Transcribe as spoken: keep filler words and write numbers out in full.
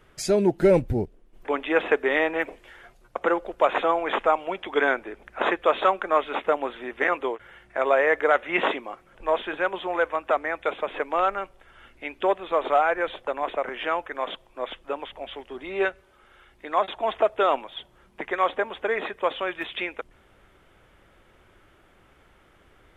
São no campo. Bom dia, C B N. A preocupação está muito grande. A situação que nós estamos vivendo, ela é gravíssima. Nós fizemos um levantamento essa semana em todas as áreas da nossa região, que nós, nós damos consultoria, e nós constatamos de que nós temos três situações distintas.